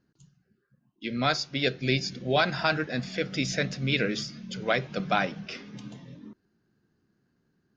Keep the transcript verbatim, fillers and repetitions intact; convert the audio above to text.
You must be at least one hundred fifty centimeters to ride the bike.